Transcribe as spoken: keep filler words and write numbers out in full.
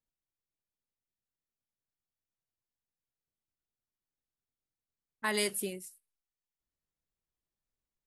Alexis,